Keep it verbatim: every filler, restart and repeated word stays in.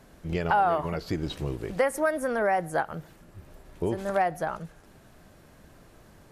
Again, I'm oh. when I see this movie. This one's in the red zone. Oof. It's in the red zone.